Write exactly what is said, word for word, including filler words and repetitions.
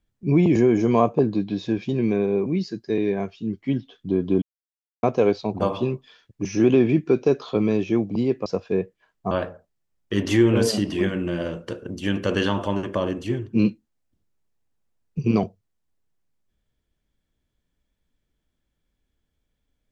Oui, je, je me rappelle de, de ce film. Euh, oui, c'était un film culte, de, de intéressant comme film. Bah, Je l'ai vu peut-être, mais j'ai oublié parce que ça fait un ouais. Et Dune peu. aussi, Oui. Dune, euh, t- Dune, t'as déjà entendu parler de Dune? N- non.